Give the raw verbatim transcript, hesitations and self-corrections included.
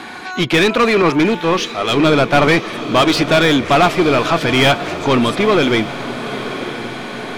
y que dentro de unos minutos, a la una de la tarde, va a visitar el Palacio de la Aljafería con motivo del veinte.